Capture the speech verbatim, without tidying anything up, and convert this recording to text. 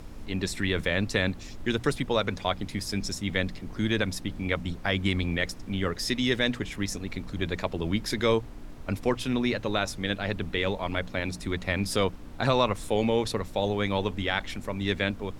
industry event, and you're the first people I've been talking to since this event concluded. I'm speaking of the iGaming Next New York City event, which recently concluded a couple of weeks ago. Unfortunately, at the last minute, I had to bail on my plans to attend, so I had a lot of FOMO sort of following all of the action from the event, both